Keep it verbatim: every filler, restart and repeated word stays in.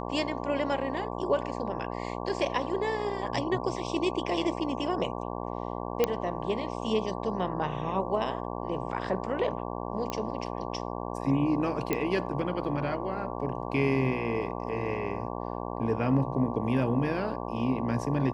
tienen problema renal igual que su mamá. Entonces hay una, hay una cosa genética ahí definitivamente. Pero también el, si ellos toman más agua, les baja el problema. Mucho, mucho, mucho. Sí, no, es que ella van a tomar agua porque eh, le damos como comida húmeda y más encima le